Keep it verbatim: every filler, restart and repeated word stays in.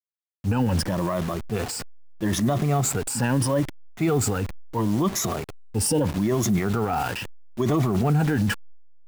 No one's got a ride like this. There's nothing else that sounds like, feels like, or looks like the set of wheels in your garage. With over one hundred